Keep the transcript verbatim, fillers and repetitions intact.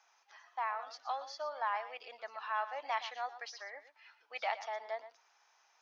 Towns also lie within the Mojave National Preserve with attendant